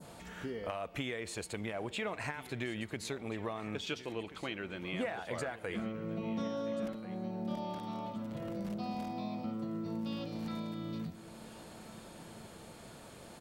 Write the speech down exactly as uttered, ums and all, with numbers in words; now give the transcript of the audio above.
P A. Uh, P A system, yeah, which you don't have to do. You could certainly run. It's just a little cleaner than the amplifier. Yeah, exactly. Yeah.